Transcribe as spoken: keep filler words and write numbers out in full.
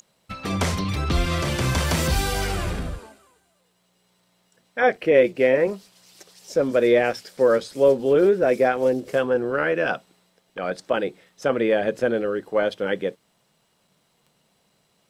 Okay, gang. Somebody asked for a slow blues. I got one coming right up. No, it's funny. Somebody uh, had sent in a request, and I get